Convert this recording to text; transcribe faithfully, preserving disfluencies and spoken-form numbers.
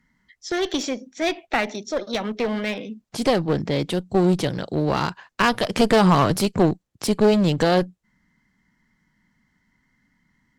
所以其实这代志足严重呢。这个问题就久以前就有啊，啊，结果吼，这几这几年个